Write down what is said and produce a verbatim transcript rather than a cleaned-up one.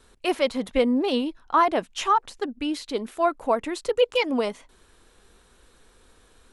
If it had been me, I'd have chopped the beast in four quarters to begin with.